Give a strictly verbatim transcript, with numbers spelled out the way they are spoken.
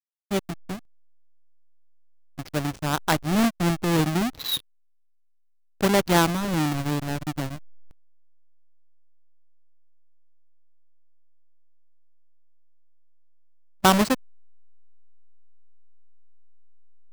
Visualizar allí un punto de luz, una llama o una vela brillante. Vamos a